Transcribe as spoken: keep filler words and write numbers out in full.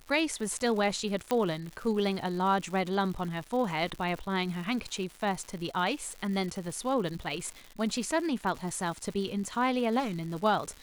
Grace was still where she had fallen, cooling a large red lump on her forehead by applying her handkerchief first to the ice and then to the swollen place, when she suddenly felt herself to be entirely alone in the world.